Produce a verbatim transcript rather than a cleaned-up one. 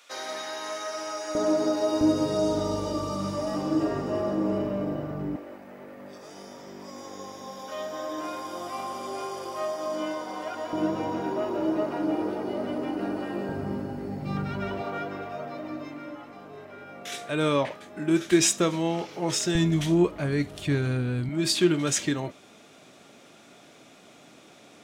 Alors, le testament ancien et nouveau avec euh, Monsieur le Masquelant.